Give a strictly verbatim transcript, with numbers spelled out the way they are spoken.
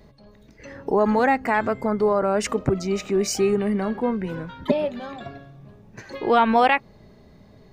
O amor acaba quando o horóscopo diz que os signos não combinam. É, não. O amor acaba